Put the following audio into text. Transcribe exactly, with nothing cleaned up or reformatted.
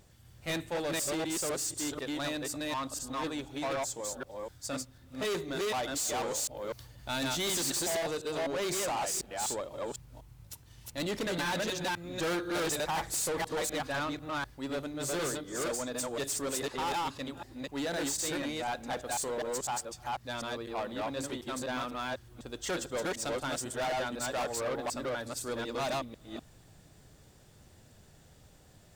handful of seed, so to speak, it lands on some really hard soil, some pavement-like soil. And Jesus calls it the wayside soil. And you can imagine that dirt is packed so tightly down. We live in Missouri, so when it gets really hot, we, can, we understand that type of soil is packed down really hard. And even as we come down to the church building, sometimes we drive down this dark road, and sometimes it's really lit up.